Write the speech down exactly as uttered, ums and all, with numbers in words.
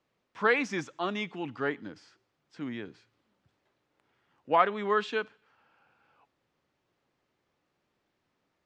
Praise is unequaled greatness. That's who he is. Why do we worship?